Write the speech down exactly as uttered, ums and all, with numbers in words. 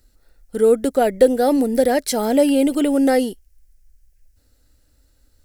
రోడ్డుకు అడ్డంగా ముందర చాలా ఏనుగులు ఉన్నాయి.